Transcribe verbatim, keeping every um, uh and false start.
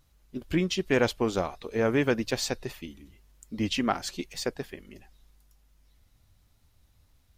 Il principe era sposato e aveva diciassette figli, dieci maschi e sette femmine.